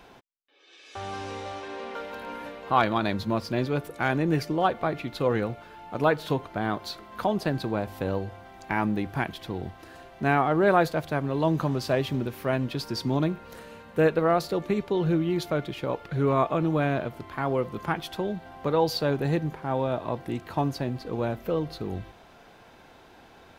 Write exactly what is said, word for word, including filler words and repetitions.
Hi, my name is Martin Ainsworth, and in this Lightbyte tutorial I'd like to talk about content-aware fill and the patch tool. Now, I realised after having a long conversation with a friend just this morning that there are still people who use Photoshop who are unaware of the power of the patch tool, but also the hidden power of the content-aware fill tool.